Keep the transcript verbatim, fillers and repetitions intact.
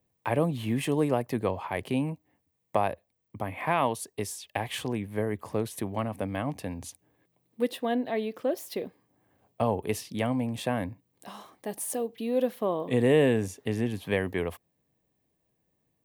I don't usually like to go hiking, but my house is actually very close to one of the mountains. Which one are you close to? Oh, it's Yangmingshan. Oh, that's so beautiful. It is. It is very beautiful.